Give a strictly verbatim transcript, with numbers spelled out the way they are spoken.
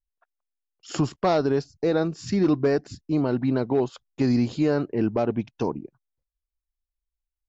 Sus padres eran Cyril Betts y Malvina Goss, que dirigían el bar Victoria.